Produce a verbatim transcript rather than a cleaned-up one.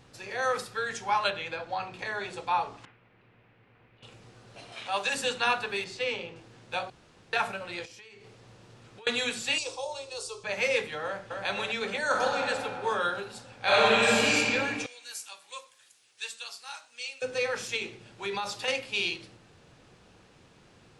the air of spirituality that one carries about. Now, this is not to be seen that definitely a sheep. When you see holiness of behavior, and when you hear holiness of words, and when you see spiritualness of look, this does not mean that they are sheep. We must take heed.